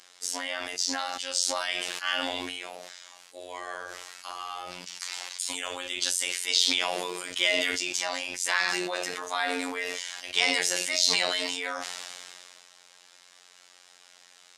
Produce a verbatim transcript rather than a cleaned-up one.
Slam, it's not just like animal meal or, um, you know, where they just say fish meal. Again, they're detailing exactly what they're providing you with. Again, there's a fish meal in here.